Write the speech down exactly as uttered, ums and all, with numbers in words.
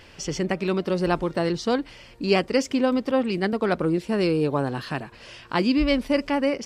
sesenta kilómetros de la Puerta del Sol y a tres kilómetros lindando con la provincia de Guadalajara. Allí viven cerca de